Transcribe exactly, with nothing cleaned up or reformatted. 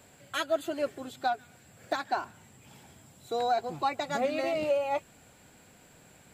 আকর্ষণীয় পুরস্কার টাকা। সো এখন কয় টাকা দিলে